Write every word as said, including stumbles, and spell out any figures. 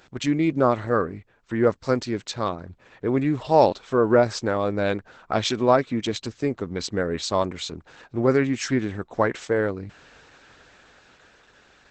But you need not hurry, for you have plenty of time, and when you halt for a rest now and then, I should like you just to think of Miss Mary Saunderson, and whether you treated her quite fairly.